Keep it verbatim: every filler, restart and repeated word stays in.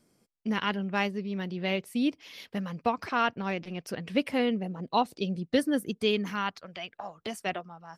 'Ne Art und Weise, wie man die Welt sieht, wenn man Bock hat, neue Dinge zu entwickeln, wenn man oft irgendwie Business-Ideen hat und denkt: „Oh, das wäre doch mal was.“